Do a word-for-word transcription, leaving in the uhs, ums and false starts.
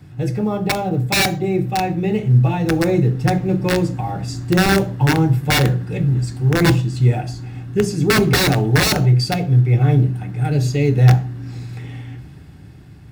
Let's come on down to the five-day, five-minute, and by the way, the technicals are still on fire. Goodness gracious, yes. This has really got a lot of excitement behind it. I gotta say that.